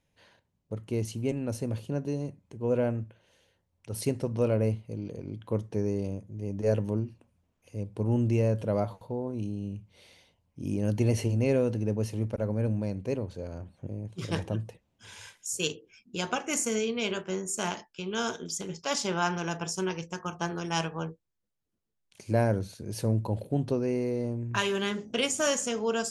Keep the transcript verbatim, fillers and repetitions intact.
Porque si bien, no sé, imagínate, te cobran doscientos dólares el, el corte de, de- de árbol eh, por un día de trabajo y, y no tienes ese dinero que te puede servir para comer un mes entero, o sea, eh, es bastante. Sí, y aparte ese dinero, pensá que no se lo está llevando la persona que está cortando el árbol. Claro, es, es un conjunto de... Hay una empresa de seguros